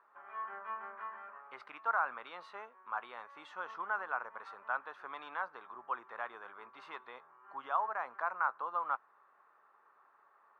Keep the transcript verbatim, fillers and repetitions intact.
Escritora almeriense, María Enciso es una de las representantes femeninas del grupo literario del veintisiete, cuya obra encarna toda una